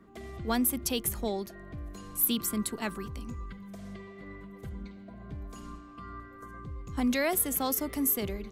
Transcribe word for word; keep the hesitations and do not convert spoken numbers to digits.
once it takes hold, seeps into everything. Honduras is also considered